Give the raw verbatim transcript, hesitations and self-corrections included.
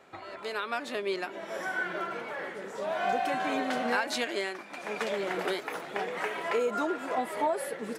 Ben Amar Jamila. De quel pays vous venez? Algérienne. Algérienne. Oui. Et donc en France, vous